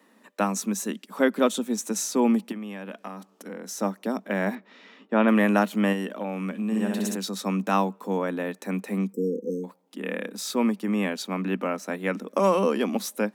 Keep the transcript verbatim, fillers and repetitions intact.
dansmusik. Självklart så finns det så mycket mer att uh, söka. Uh, jag har nämligen lärt mig om nya artister såsom Dauko eller Tentenko och uh, så mycket mer. Så man blir bara så här helt, åh, jag måste